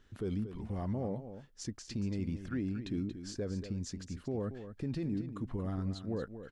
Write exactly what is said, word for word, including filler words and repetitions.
Philippe Rameau, sixteen eighty-three to seventeen sixty-four, continued Couperin's work.